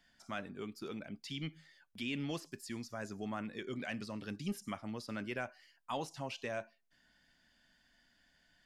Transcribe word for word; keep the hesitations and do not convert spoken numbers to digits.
mal in irgend, zu irgendeinem Team gehen muss, beziehungsweise wo man irgendeinen besonderen Dienst machen muss, sondern jeder Austausch, der